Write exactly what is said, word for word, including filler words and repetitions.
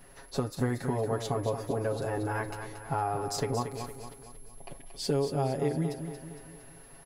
So it's very cool. It works on both Windows and Mac. Uh, let's take a look. So uh, it reads.